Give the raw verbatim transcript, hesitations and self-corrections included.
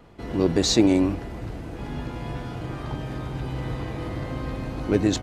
will be singing with his